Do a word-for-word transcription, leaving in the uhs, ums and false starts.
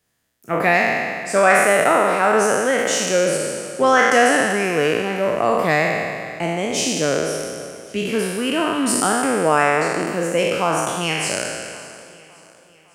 Okay? So I said, oh, how does it lit? She goes, well, it doesn't relate. And I go, okay. And then she goes, because we don't use underwires because they cause cancer.